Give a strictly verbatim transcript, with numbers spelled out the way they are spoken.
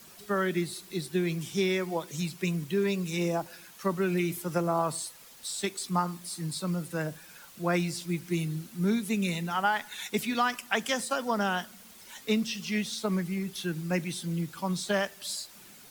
Spirit is, is doing here, what he's been doing here probably for the last six months in some of the ways we've been moving in. And I, if you like, I guess I want to introduce some of you to maybe some new concepts